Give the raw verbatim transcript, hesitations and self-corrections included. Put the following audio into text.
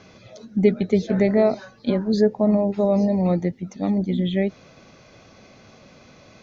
Depite Kidega yavuze ko nubwo bamwe mu badepite bamugejejeho